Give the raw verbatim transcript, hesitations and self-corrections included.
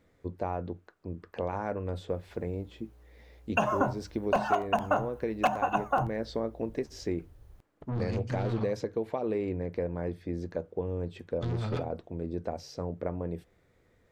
resultado claro na sua frente e coisas que você não acreditaria começam a acontecer. Né? No caso dessa que eu falei, né, que é mais física quântica, misturado com meditação para manifestar